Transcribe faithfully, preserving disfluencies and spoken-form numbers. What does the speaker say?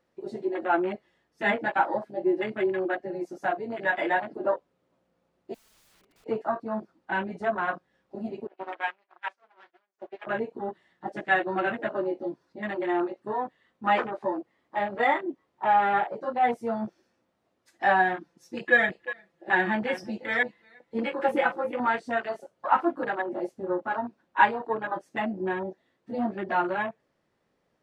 Hindi ko siya ginagamit. Kahit naka-off, nag-drain pa yun yung battery. So sabi nila, kailangan ko daw take out yung uh, media map kung hindi ko gumagamit. So pinabalik ko at saka gumagamit ako nitong, yun ang ginamit ko, microphone. And then, uh, ito guys, yung uh, speaker, uh, handheld speaker. Hindi ko kasi afford yung Marshall guys. Afford ko naman guys, pero parang ayaw ko na mag-spend ng three hundred dollars.